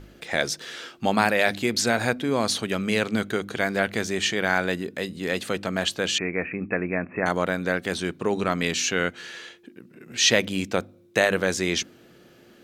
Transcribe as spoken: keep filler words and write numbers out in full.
Ma már elképzelhető az, hogy a mérnökök rendelkezésére áll egy, egy, egyfajta mesterséges intelligenciával rendelkező program, és segít a tervezés.